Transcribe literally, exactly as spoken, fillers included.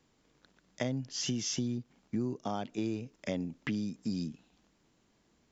N C C, U R A and P E.